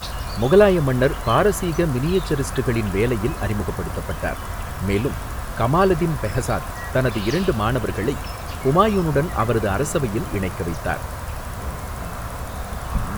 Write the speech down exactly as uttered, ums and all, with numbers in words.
முகலாய மன்னர் பாரசீக மினியேச்சரிஸ்டுகளின் வேலையில் அறிமுகப்படுத்தப்பட்டார், மேலும் கமாலெடின் பெஹ்சாத் தனது இரண்டு மாணவர்களை ஹுமாயூனுடன் அவரது அரசவையில் இணைக்க வைத்தார்.